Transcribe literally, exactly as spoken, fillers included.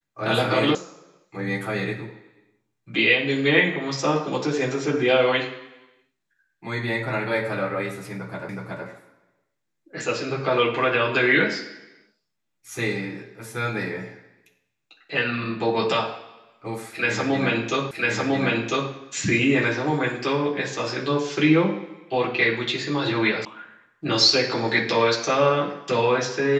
Hola Hola Javier, Carlos, muy bien Javier, ¿y tú? bien, bien, bien, ¿cómo estás? ¿Cómo te sientes el día de hoy? Muy bien, con algo de calor, hoy está haciendo calor. calor. ¿Está haciendo calor por allá donde vives? Sí, ¿usted dónde vive? En Bogotá. Uf, En ese imagínate, momento, en ese imagínate. momento, sí, en ese momento está haciendo frío porque hay muchísimas lluvias. No sé, como que todo está, todo este